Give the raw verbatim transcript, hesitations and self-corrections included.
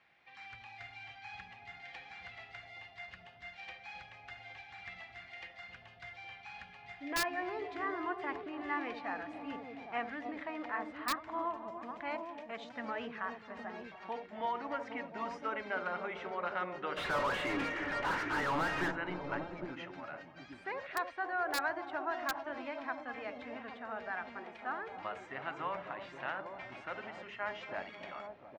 لایحه جمع ما تکمیل نمیشه راستی. امروز میخواییم از حق و حقوق اجتماعی حرف بزنیم. خب معلوم است که دوست داریم نظرهای شما را هم داشته باشیم. پس پیامک بزنید و این دو شماره صفر هفتصد و نود و چهار هفتاد و یک هفتاد و یک چهل و چهار در افغانستان و سه هزار و هشتصد دویست و بیست و شش در ایران.